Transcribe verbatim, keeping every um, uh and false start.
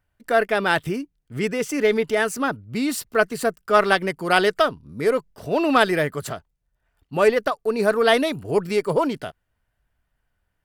करका माथि विदेशी रेमिट्यान्समा बिस प्रतिशत कर लाग्ने कुराले त मेरो खुन उमालिरहेको छ। मैले त उनीहरूलाई नै भोट दिएको हो नि त।